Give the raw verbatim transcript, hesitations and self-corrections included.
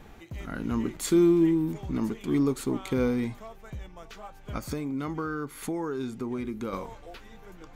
All right, number two, number three looks okay. I think number four is the way to go.